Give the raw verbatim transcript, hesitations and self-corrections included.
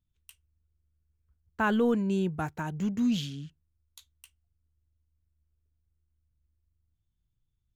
Ta ló ni bàtà dúdú yìí?